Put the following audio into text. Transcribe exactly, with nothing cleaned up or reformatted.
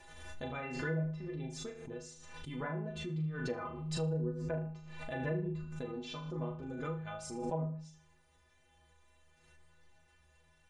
and by his great activity and swiftness, he ran the two deer down till they were spent, and then he took them and shut them up in the goat house in the forest.